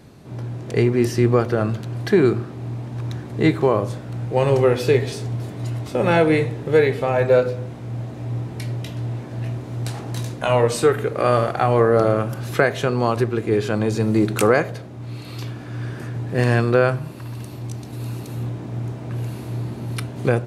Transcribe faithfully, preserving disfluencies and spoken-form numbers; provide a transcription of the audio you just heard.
A B C button two equals one over six. So now we verify that our circle, uh, our uh, fraction multiplication is indeed correct, and uh, that